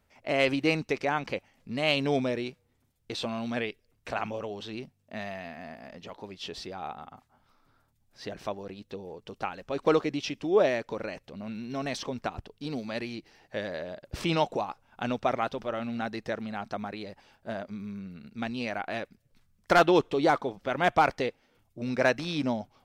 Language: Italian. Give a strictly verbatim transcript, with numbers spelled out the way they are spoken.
È evidente che anche nei numeri, e sono numeri clamorosi, eh, Djokovic sia, sia il favorito totale. Poi quello che dici tu è corretto, non, non è scontato. I numeri eh, fino a qua hanno parlato però in una determinata marie, eh, maniera. Eh, tradotto, Jacopo, per me parte un gradino